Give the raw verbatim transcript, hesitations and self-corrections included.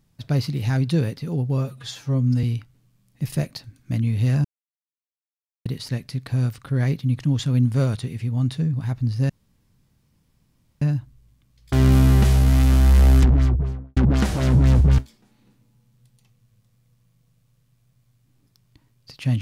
That's basically how you do it. It all works from the effect menu here. Edit selected, curve, create, and you can also invert it if you want to. What happens there? There. To change